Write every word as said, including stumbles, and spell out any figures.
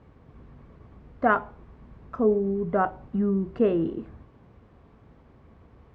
dot co dot U K